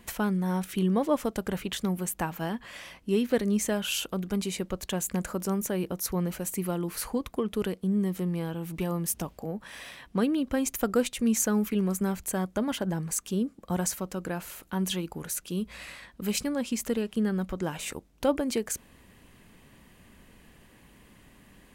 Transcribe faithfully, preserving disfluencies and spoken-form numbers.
Trwa na filmowo-fotograficzną wystawę. Jej wernisaż odbędzie się podczas nadchodzącej odsłony festiwalu Wschód Kultury Inny Wymiar w Białymstoku. Moimi Państwa gośćmi są filmoznawca Tomasz Adamski oraz fotograf Andrzej Górski. Wyśniona historia kina na Podlasiu. To będzie eksperyment